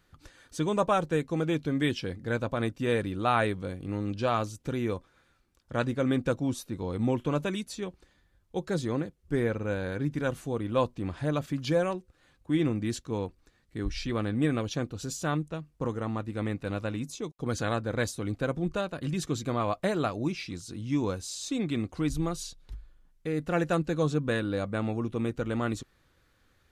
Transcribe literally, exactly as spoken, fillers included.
Seconda parte, come detto invece, Greta Panettieri live in un jazz trio radicalmente acustico e molto natalizio, occasione per ritirar fuori l'ottima Ella Fitzgerald, qui in un disco che usciva nel millenovecentosessanta, programmaticamente natalizio, come sarà del resto l'intera puntata. Il disco si chiamava Ella Wishes You a Singing Christmas e tra le tante cose belle abbiamo voluto mettere le mani su